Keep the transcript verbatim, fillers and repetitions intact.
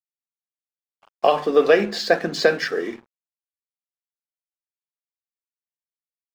After the late second century.